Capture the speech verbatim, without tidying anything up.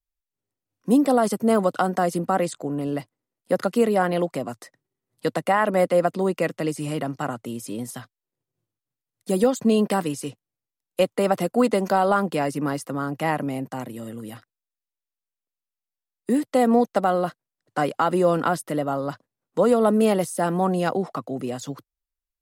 Minkälaiset neuvot antaisin pariskunnille, jotka kirjaani lukevat, jotta käärmeet eivät luikertelisi heidän paratiisiinsa? Ja jos niin kävisi, etteivät he kuitenkaan lankeaisi maistamaan käärmeen tarjoiluja. Yhteen muuttavalla tai avioon astelevalla voi olla mielessään monia uhkakuvia suhteen.